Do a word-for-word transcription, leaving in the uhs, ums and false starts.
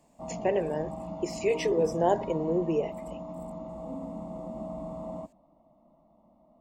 Like Fenneman, his future was not in movie acting.